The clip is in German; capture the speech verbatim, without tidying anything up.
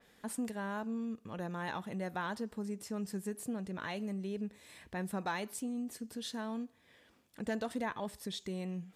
Massengraben oder mal auch in der Warteposition zu sitzen und dem eigenen Leben beim Vorbeiziehen zuzuschauen und dann doch wieder aufzustehen